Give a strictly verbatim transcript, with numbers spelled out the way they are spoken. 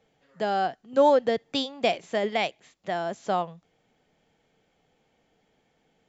the no the thing that selects the song